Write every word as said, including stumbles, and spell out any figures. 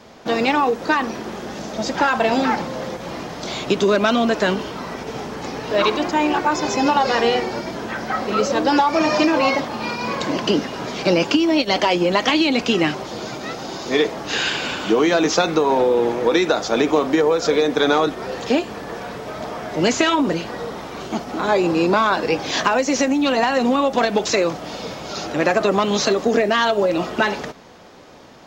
¿Te vinieron a buscar? Entonces cada pregunta. ¿Y tus hermanos dónde están? Pedrito está ahí en la casa haciendo la tarea. Y Lizardo andaba por la esquina ahorita. En la esquina. En la esquina y en la calle. En la calle y en la esquina. Mire, yo vi a Lizardo ahorita. Salí con el viejo ese que es entrenador. ¿Qué? ¿Con ese hombre? Ay, mi madre. A ver si ese niño le da de nuevo por el boxeo. De verdad que a tu hermano no se le ocurre nada bueno. Vale.